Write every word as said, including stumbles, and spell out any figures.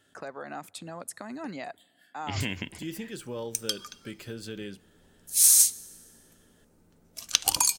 clever enough to know what's going on yet. Um, do you think as well that because it is